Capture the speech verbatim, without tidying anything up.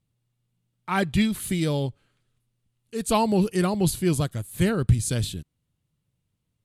I do feel it's almost, it almost feels like a therapy session.